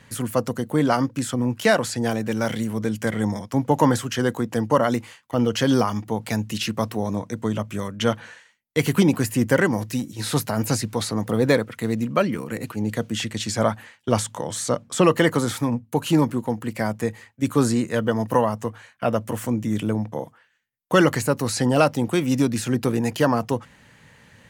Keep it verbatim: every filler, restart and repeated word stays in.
sul fatto che quei lampi sono un chiaro segnale dell'arrivo del terremoto, un po' come succede coi temporali quando c'è il lampo che anticipa tuono e poi la pioggia, e che quindi questi terremoti in sostanza si possano prevedere perché vedi il bagliore e quindi capisci che ci sarà la scossa, solo che le cose sono un pochino più complicate di così e abbiamo provato ad approfondirle un po'. Quello che è stato segnalato in quei video di solito viene chiamato